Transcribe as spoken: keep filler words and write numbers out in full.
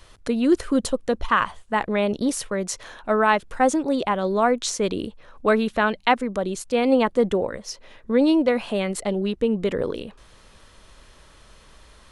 The youth who took the path that ran eastwards arrived presently at a large city, where he found everybody standing at the doors, wringing their hands and weeping bitterly.